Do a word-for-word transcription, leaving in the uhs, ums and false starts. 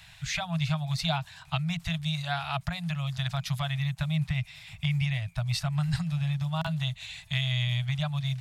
riusciamo, diciamo così, a, a mettervi a, a prenderlo e te le faccio fare direttamente in diretta. Mi sta mandando delle domande, eh, vediamo dei